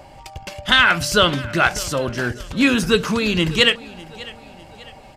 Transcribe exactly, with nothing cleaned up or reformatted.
Have some guts, soldier. Use the queen and get it.